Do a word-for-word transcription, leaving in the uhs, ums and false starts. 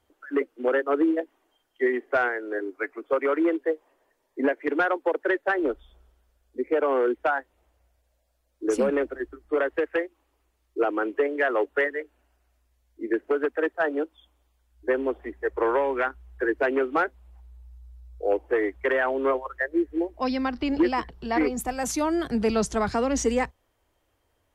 Félix Moreno Díaz, que hoy está en el reclusorio Oriente, y la firmaron por tres años. Dijeron el S A E, le sí. doy la infraestructura a C F E, la mantenga, la opere, y después de tres años vemos si se prorroga tres años más o se crea un nuevo organismo. Oye, Martín, la, la sí. reinstalación de los trabajadores sería